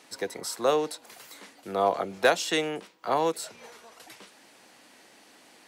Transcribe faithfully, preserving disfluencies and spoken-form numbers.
It's getting slowed. Now I'm dashing out.